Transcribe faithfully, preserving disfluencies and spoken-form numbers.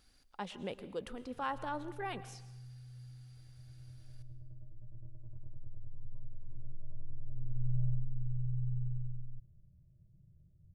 I should make a good twenty-five thousand francs.